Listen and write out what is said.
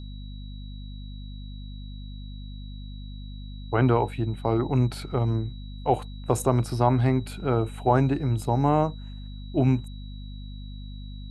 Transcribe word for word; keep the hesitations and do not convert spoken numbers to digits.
Freunde auf jeden Fall und, ähm, auch was damit zusammenhängt, äh, Freunde im Sommer, um